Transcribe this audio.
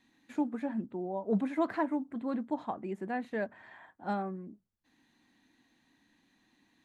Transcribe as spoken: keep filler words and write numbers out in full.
书不是很多，我不是说看书不多就不好的意思，但是，嗯，